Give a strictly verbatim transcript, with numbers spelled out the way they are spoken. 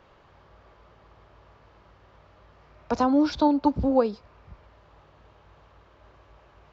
потому что он тупой